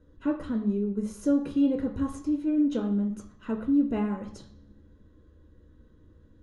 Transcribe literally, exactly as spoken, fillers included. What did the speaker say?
How can you, with so keen a capacity for enjoyment, how can you bear it?